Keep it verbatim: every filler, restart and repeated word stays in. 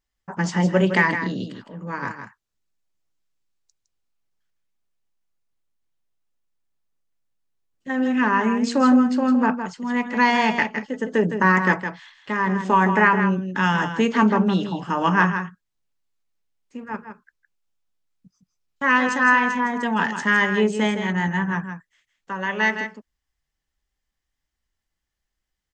มาใช้บริการอีกค่ะอ้นว่าใช่ไหมคะช่วงช่วงแบบช่วงแรกๆอ่ะก็คือจะตื่นตากับการฟ้อนรำเอ่อที่ทำบะหมี่ของเขาอะค่ะที่แบบใช่ใช่ใช่จังหวะใช่ยืดเส้นอันนั้นนะคะตอนแรก